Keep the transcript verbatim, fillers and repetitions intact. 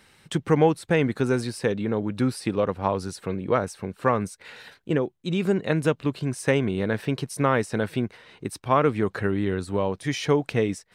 to promote Spain, because as you said, you know, we do see a lot of houses from the U S, from France, you know, it even ends up looking samey. And I think it's nice. And I think it's part of your career as well to showcase